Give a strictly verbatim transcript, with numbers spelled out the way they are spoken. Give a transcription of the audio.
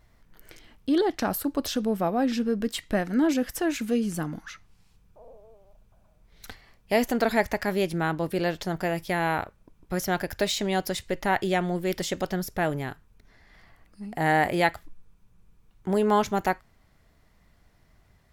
Ile czasu potrzebowałaś, żeby być pewna, że chcesz wyjść za mąż? Ja jestem trochę jak taka wiedźma, bo wiele rzeczy, na przykład jak ja, powiedzmy, jak ktoś się mnie o coś pyta i ja mówię, to się potem spełnia. Okay. E, jak mój mąż ma tak,